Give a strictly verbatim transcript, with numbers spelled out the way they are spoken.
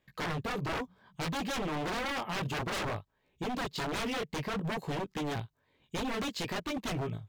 Contact ᱫᱚ ᱟᱹᱰᱤᱜᱮ ᱱᱚᱝᱨᱟᱣᱟ ᱟᱨ ᱡᱚᱵᱨᱟᱣᱟ। ᱤᱧ ᱫᱚ ᱪᱮᱱᱱᱟᱭ ᱨᱮᱭᱟᱜ ᱴᱤᱠᱤᱴ ᱵᱩᱠ ᱦᱩᱭᱩᱜ ᱛᱤᱧᱟ। ᱤᱧ ᱚᱸᱰᱮ ᱪᱮᱠᱟᱛᱤᱧ ᱛᱤᱸᱜᱩᱱᱟ?